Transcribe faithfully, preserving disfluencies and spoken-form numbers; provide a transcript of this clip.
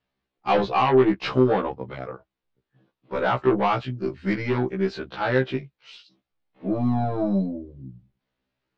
I was already torn on the matter, but after watching the video in its entirety, ooh,